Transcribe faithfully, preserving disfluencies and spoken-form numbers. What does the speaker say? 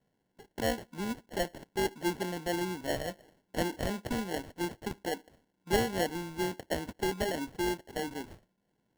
we suspect reasonably that an entry was restricted where the regions and stable and safe sizes.